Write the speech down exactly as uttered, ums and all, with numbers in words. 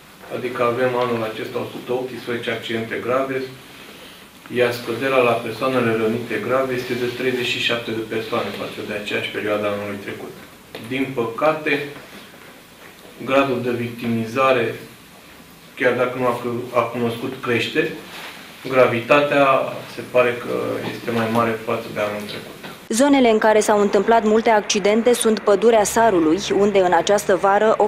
adică avem anul acesta o sută optsprezece accidente grave, iar scăderea la persoanele rănite grave este de treizeci și șapte de persoane față de aceeași perioadă anului trecut. Din păcate, gradul de victimizare, chiar dacă nu a cunoscut creșteri, gravitatea se pare că este mai mare față de anul trecut. Zonele în care s-au întâmplat multe accidente sunt Pădurea Sarului, unde în această vară